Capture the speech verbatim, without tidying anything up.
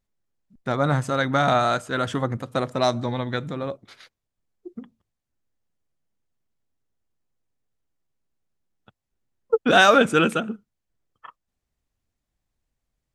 طب انا هسألك بقى اسئله اشوفك انت بتعرف تلعب دومنه بجد ولا لا. لا يا عم اسئله سهله.